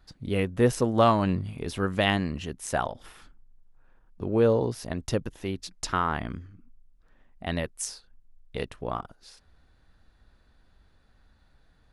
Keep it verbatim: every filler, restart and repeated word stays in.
yea, this alone is revenge itself. The will's antipathy to time, and its it was.